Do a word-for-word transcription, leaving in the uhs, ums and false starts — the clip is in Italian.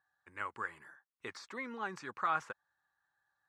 No-brainer. It streamlines your process.